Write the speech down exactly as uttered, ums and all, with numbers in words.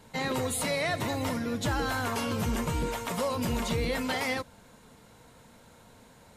मैं उसे भूल जाऊं वो मुझे मैं